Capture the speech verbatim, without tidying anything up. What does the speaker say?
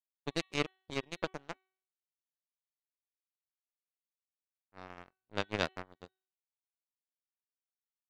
मुझे care care नहीं पसंद ना। हाँ लग ही रहा था मुझे।